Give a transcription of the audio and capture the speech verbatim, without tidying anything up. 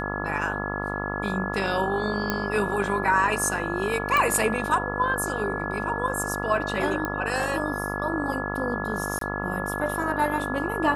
né? Então, eu vou jogar isso aí. Cara, isso aí é bem famoso. Bem famoso esse esporte aí. Eu, Agora... eu sou muito dos esportes. Pra te falar a verdade, eu acho bem legal.